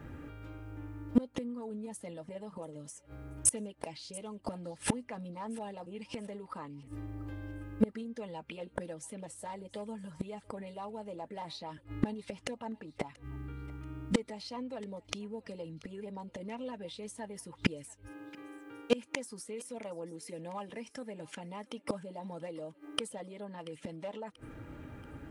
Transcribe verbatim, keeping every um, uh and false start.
No tengo uñas en los dedos gordos. Se me cayeron cuando fui caminando a la Virgen de Luján. Me pinto en la piel pero se me sale todos los días con el agua de la playa, manifestó Pampita, detallando el motivo que le impide mantener la belleza de sus pies. Este suceso revolucionó al resto de los fanáticos de la modelo, que salieron a defenderla.